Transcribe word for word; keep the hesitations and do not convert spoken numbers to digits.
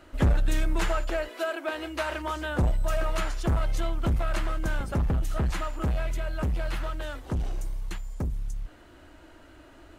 Gördüğüm bu paketler benim dermanım. Hoppa yavaşça açıldı fermanım. Sakın kaçma buraya gel lan kezbanım.